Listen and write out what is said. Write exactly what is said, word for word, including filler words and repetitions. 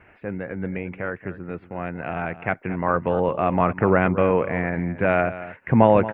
and the, and the main characters in this one, uh, Captain Marvel, uh, Monica Rambeau, and uh, Kamala